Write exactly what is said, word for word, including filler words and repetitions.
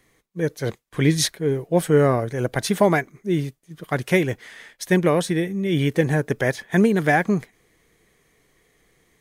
altså, politisk øh, ordfører eller partiformand i Radikale stempler også i den, i den her debat. Han mener hverken